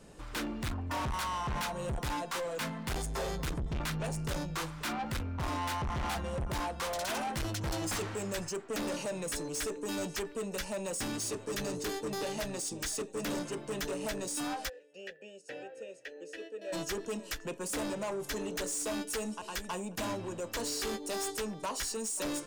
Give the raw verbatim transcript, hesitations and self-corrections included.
Ah, me a bad boy. Best of it, best of it. Ah, me a bad boy. We sipping and dripping the Hennessy. We sipping and dripping the Hennessy. We sipping and dripping the Hennessy. We sipping and dripping the Hennessy. D B's in the taste, we sipping and dripping. Me person, me man, we feel it, there's something. Are you down with a question? Texting, bashing, sex.